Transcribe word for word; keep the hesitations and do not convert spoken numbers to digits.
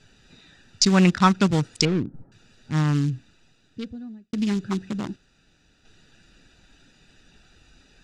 to an uncomfortable state. Um, People don't like to be uncomfortable.